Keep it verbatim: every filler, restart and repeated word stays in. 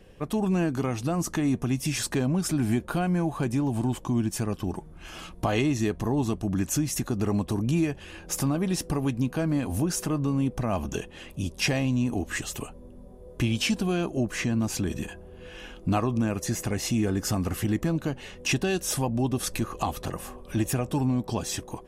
Литературная, гражданская и политическая мысль веками уходила в русскую литературу. Поэзия, проза, публицистика, драматургия становились проводниками выстраданной правды и чаяний общества. Перечитывая общее наследие, народный артист России Александр Филипенко читает свободовских авторов, литературную классику,